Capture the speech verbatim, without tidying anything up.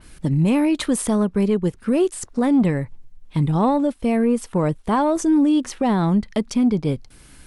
The marriage was celebrated with great splendor, and all the fairies for a thousand leagues round attended it.